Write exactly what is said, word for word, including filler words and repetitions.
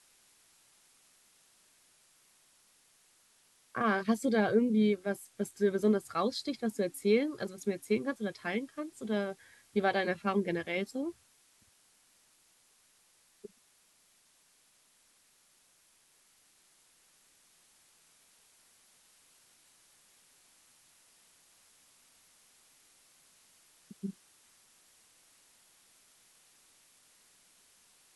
Ah, hast du da irgendwie was, was dir besonders raussticht, was du erzählen, also was du mir erzählen kannst oder teilen kannst? Oder wie war deine Erfahrung generell so?